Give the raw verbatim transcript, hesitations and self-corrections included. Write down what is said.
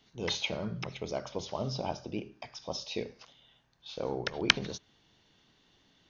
this term, which was x plus one, so it has to be x plus two. So we can just